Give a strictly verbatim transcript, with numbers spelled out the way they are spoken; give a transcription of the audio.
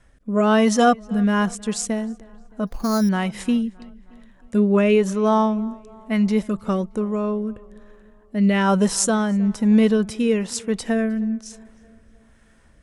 Rise up, the Master said, upon thy feet. The way is long, and difficult the road, and now the sun to middle Tierce returns.